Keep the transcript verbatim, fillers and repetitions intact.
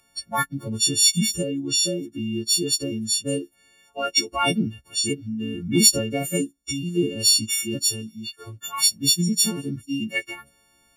Magten kommer til at skifte i U S A ved tirsdagens valg, og at Joe Biden, præsidenten, mister i hvert fald dele af sit flertal i kongressen, hvis vi lige tager dem en af gangen.